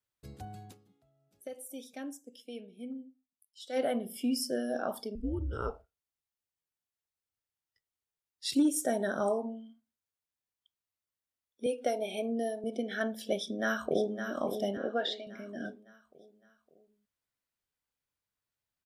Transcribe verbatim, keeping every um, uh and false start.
Setz dich ganz bequem hin, stell deine Füße auf dem Boden ab, schließ deine Augen, leg deine Hände mit den Handflächen nach oben auf deine Oberschenkeln ab.